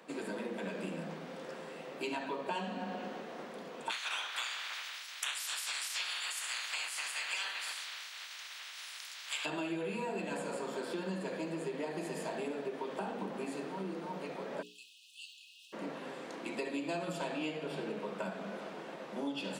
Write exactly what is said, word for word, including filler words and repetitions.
de América Latina. En Acotán, la mayoría de las asociaciones de agentes de viajes se salieron de Cotán porque dicen, oye, no, de Cotán. Y terminaron saliéndose de Cotán. Muchas.